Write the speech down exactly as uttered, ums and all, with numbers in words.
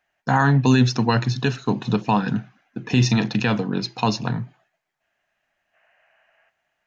Baring believes the work is difficult to define, that piecing it together is puzzling.